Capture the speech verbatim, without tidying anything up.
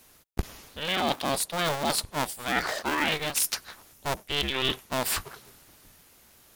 Leo Tolstoy was of the highest opinion of